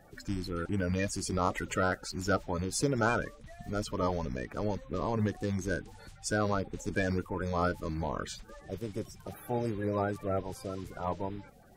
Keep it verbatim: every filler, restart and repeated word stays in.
These are, you know, Nancy Sinatra tracks, Zeppelin. It's cinematic, and that's what I want to make. I want, I want to make things that sound like it's the band recording live on Mars. I think it's a fully realized Rival Sons album.